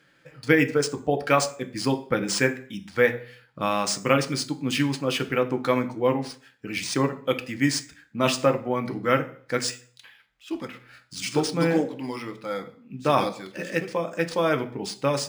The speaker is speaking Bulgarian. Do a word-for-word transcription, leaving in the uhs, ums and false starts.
две хиляди и двеста подкаст, епизод петдесет и две. А, събрали сме се тук на живо с нашия приятел Камен Коларов, режисьор, активист, наш стар боен другар. Как си? Супер. Защо сме... Доколкото може в тази ситуация. Да, е, е, това, е, това е въпрос. Да,